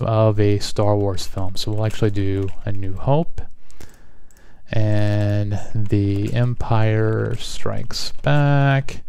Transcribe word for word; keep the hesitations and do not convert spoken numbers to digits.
of a Star Wars film. So we'll actually do A New Hope and The Empire Strikes Back.